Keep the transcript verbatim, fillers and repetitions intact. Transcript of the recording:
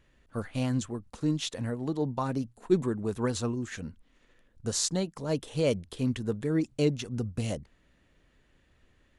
Her hands were clenched and her little body quivered with resolution. The snake-like head came to the very edge of the bed.